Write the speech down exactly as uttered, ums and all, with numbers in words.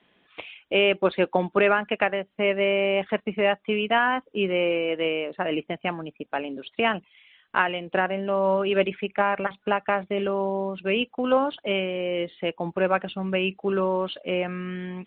eh, pues que comprueban que carece de ejercicio de actividad y de, de, o sea, de licencia municipal industrial. Al entrar en lo y verificar las placas de los vehículos, eh, se comprueba que son vehículos eh,